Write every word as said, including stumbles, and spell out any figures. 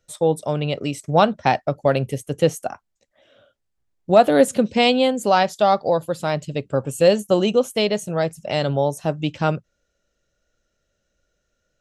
households owning at least one pet, according to Statista. Whether as companions, livestock, or for scientific purposes, the legal status and rights of animals have become